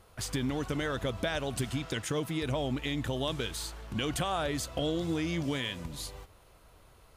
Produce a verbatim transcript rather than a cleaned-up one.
In North America battled to keep their trophy at home in Columbus. No ties, only wins.